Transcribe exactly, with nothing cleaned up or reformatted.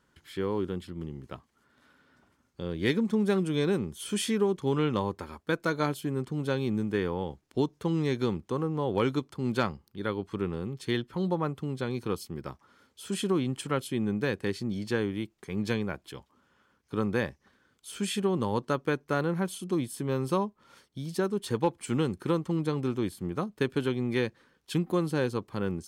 주십시오. 이런 질문입니다. 어, 예금 통장 중에는 수시로 돈을 넣었다가 뺐다가 할 수 있는 통장이 있는데요. 보통 예금 또는 뭐 월급 통장이라고 부르는 제일 평범한 통장이 그렇습니다. 수시로 인출할 수 있는데 대신 이자율이 굉장히 낮죠. 그런데 수시로 넣었다 뺐다는 할 수도 있으면서 이자도 제법 주는 그런 통장들도 있습니다. 대표적인 게 증권사에서 파는